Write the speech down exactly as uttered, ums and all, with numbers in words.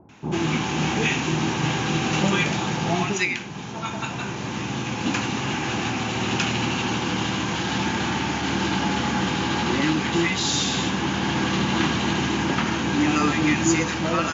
Wait, one second. Fish. Below you can see the color.